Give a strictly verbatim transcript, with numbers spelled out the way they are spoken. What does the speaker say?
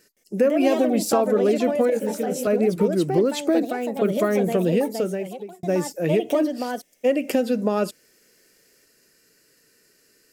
Then we have the resolver laser pointer that's going to slightly improve your bullet spread when firing from the hip, so nice, nice uh, hit point. And it comes with mods